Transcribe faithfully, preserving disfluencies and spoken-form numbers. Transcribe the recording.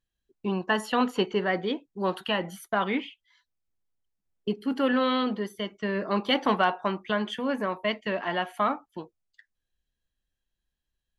une patiente s'est évadée, ou en tout cas a disparu. Et tout au long de cette euh, enquête, on va apprendre plein de choses. Et en fait, euh, à la fin, bon,